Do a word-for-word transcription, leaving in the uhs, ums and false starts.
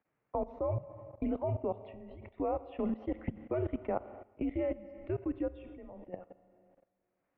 Enfin, il remporte une victoire sur le circuit Paul Ricard et réalise deux podiums supplémentaires.